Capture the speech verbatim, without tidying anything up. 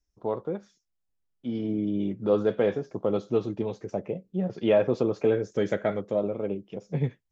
Deportes y dos D P S, que fue los, los últimos que saqué. Y, a- y a esos son los que les estoy sacando todas las reliquias.